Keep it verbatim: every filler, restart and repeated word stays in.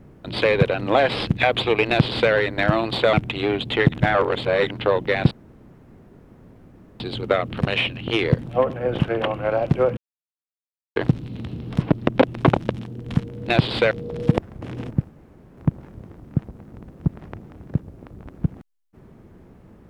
and say that unless absolutely necessary in their own self to use Tirk-Power control gases without permission here. I wouldn't hesitate on that. I'd do it. Necessary.